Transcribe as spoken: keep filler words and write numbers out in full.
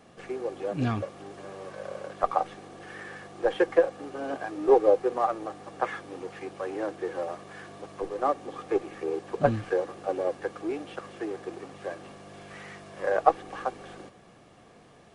والجانب نعم. الثقافي. لا شك أن اللغة بما أنها تحمل في طياتها مكونات مختلفة تؤثر م. على تكوين شخصية الإنسان، أصبحت